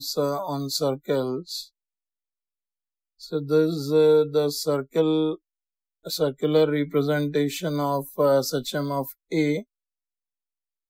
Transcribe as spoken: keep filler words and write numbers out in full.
on circles. So this is uh, the circle circular representation of uh, S H M of A.